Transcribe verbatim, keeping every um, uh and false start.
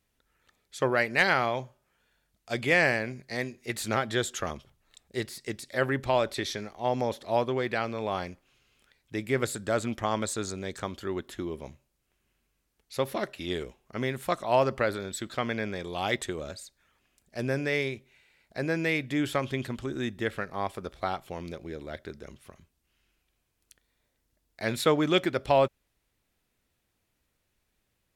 So right now, again, and it's not just Trump, it's it's every politician almost all the way down the line. They give us a dozen promises and they come through with two of them. So fuck you. I mean, fuck all the presidents who come in and they lie to us, and then they and then they do something completely different off of the platform that we elected them from. And so we look at the politics.